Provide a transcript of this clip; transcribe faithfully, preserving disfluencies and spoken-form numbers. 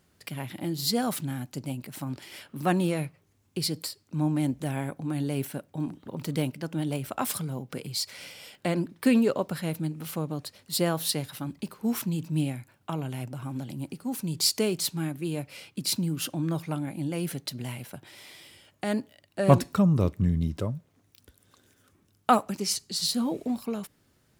te krijgen. En zelf na te denken van wanneer is het moment daar om mijn leven om, om te denken dat mijn leven afgelopen is. En kun je op een gegeven moment bijvoorbeeld zelf zeggen van ik hoef niet meer allerlei behandelingen. Ik hoef niet steeds maar weer iets nieuws om nog langer in leven te blijven. En, uh, Wat kan dat nu niet dan? Oh, het is zo ongelooflijk.